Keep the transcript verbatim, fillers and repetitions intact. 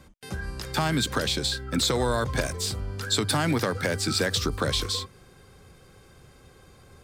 Time is precious, and so are our pets. So time with our pets is extra precious.